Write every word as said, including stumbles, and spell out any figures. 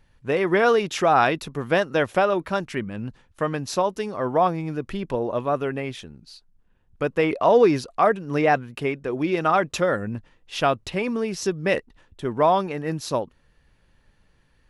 They rarely try to prevent their fellow countrymen from insulting or wronging the people of other nations. But they always ardently advocate that we in our turn shall tamely submit to wrong and insult.